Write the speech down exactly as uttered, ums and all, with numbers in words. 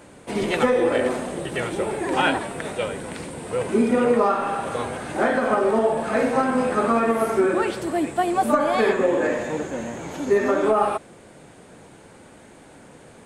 いけなくなります。行きましょう。はい。じゃあ行きます。近況には成田さんの解散に関わります。すごい人がいっぱいいますね。